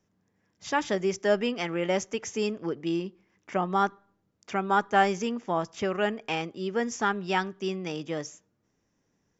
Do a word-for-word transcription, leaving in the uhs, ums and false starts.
such a disturbing and realistic scene would be trauma traumatising for children and even some young teenagers